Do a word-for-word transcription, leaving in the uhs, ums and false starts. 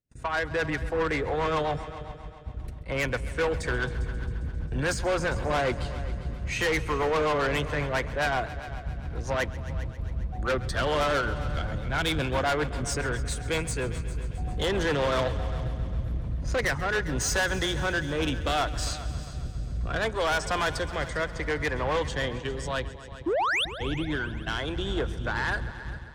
five W forty oil and a filter. And this wasn't like Schaefer oil or anything like that. It was like Rotella, or not even what I would consider expensive engine oil. It's like one hundred seventy, one hundred eighty bucks. I think the last time I took my truck to go get an oil change, it was like eighty or ninety of that.